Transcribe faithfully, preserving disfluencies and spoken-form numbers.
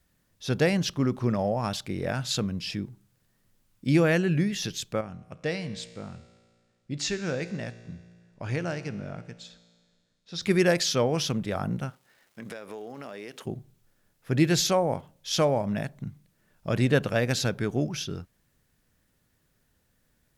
så dagen skulle kunne overraske jer som en tyv. I er jo alle lysets børn og dagens børn. Vi tilhører ikke natten og heller ikke mørket. Så skal vi da ikke sove som de andre, men være vågne og ædru. For de, der sover, sover om natten, og de, der drikker sig beruset,